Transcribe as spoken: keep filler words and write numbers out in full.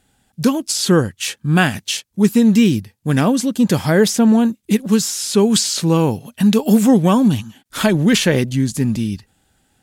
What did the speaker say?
Don't search, match with Indeed. When I was looking to hire someone, it was so slow and overwhelming. I wish I had used Indeed.